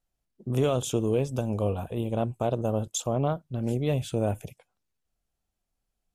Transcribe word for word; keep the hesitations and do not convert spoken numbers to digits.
Viu al sud-oest d'Angola i gran part de Botswana, Namíbia i Sud-àfrica.